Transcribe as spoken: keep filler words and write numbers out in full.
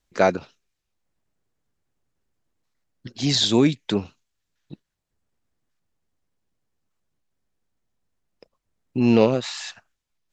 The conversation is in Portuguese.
Obrigado. dezoito? Nossa.